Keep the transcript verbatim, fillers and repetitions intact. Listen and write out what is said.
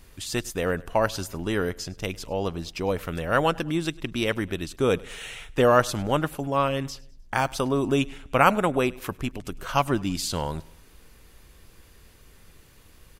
who sits there and parses the lyrics and takes all of his joy from there. I want the music to be every bit as good. There are some wonderful lines, absolutely, but I'm going to wait for people to cover these songs.